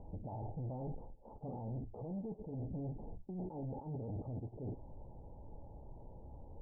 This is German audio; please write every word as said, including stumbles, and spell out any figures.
Datenbank von einem Konto finden in einem anderen Konto finden.